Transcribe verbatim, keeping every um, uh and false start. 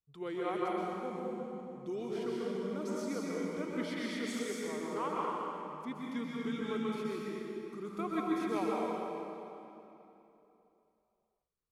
द्वयात्मकं दोषपूर्णस्य मीटर्विशेषस्य कारणात् विद्युत् बिल् मध्ये कृतमिथ्या।